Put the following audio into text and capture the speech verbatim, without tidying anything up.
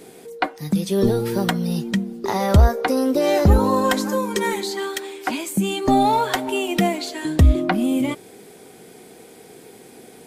Now did you look for me? I walked in the room.